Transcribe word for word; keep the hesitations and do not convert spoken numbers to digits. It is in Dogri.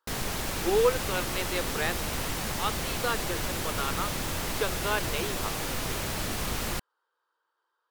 गोल करने दे परैंत्त हाथी दा जशन मनाना चंगा नेईं हा।